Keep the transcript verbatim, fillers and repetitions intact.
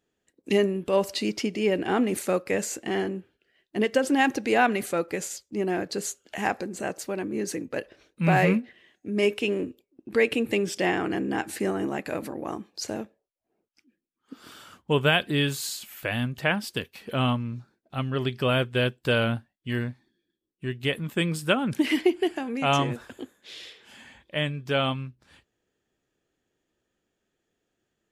in both G T D and OmniFocus. And and it doesn't have to be OmniFocus, you know, it just happens. That's what I'm using. But mm-hmm. by making, breaking things down and not feeling like overwhelm. So. Well, that is fantastic. Um, I'm really glad that uh, you're you're getting things done. I know, me um, too. And um,